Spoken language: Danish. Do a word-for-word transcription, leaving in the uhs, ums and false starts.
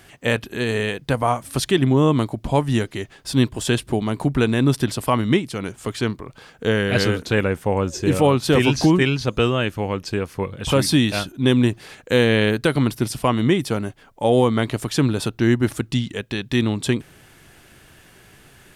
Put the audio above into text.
at øh, der var forskellige måder, man kunne påvirke sådan en proces på. Man kunne blandt andet stille sig frem i medierne, for eksempel. Øh, altså, du taler i forhold til, i forhold til at, stille, at få stille sig bedre i forhold til at få asyl. Præcis, ja. Nemlig. Øh, der kan man stille sig frem i medierne, og man kan for eksempel lade sig døbe, fordi at det, det er nogle ting,